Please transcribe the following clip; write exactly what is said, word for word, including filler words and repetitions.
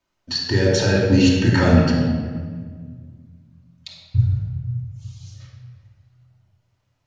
Derzeit nicht bekannt.